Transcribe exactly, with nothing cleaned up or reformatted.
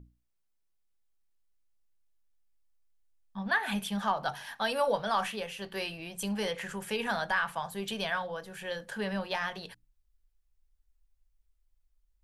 哦，那还挺好的啊，因为我们老师也是对于经费的支出非常的大方，所以这点让我就是特别没有压力。